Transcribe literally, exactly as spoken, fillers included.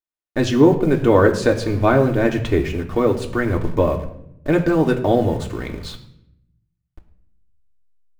As you open the door, it sets in violent agitation a coiled spring up above, and a bell that almost rings.